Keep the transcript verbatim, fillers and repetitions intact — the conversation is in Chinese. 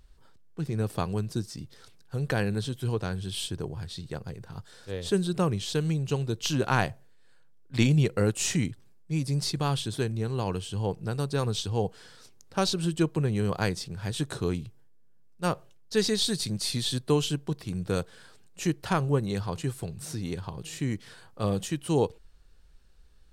不停的反问自己。很感人的是，最后答案是是的，我还是一样爱他。甚至到你生命中的挚爱离你而去，你已经七八十岁年老的时候，难道这样的时候他是不是就不能拥有爱情？还是可以？那这些事情其实都是不停的去探问也好，去讽刺也好，去呃去做